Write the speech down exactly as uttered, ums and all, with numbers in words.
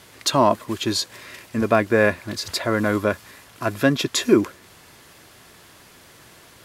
tarp, which is in the bag there, and it's a Terra Nova Adventure two.